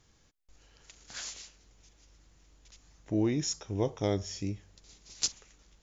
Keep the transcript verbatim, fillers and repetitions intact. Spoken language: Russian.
поиск вакансий